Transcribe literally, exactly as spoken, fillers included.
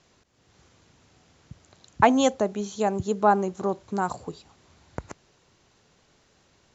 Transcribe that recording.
а нет обезьян ебаный в рот нахуй